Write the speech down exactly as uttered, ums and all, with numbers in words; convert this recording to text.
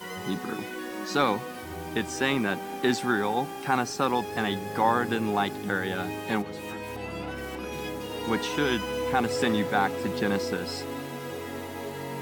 Hebrew. So it's saying that Israel kind of settled in a garden-like area and was fruitful and multiplied, which should kind of send you back to Genesis